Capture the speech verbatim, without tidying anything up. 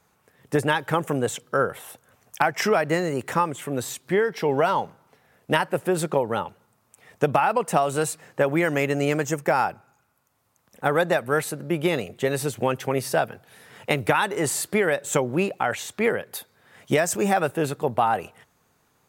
does not come from this earth. Our true identity comes from the spiritual realm, not the physical realm. The Bible tells us that we are made in the image of God. I read that verse at the beginning, Genesis one twenty-seven. And God is spirit, so we are spirit. Yes, we have a physical body.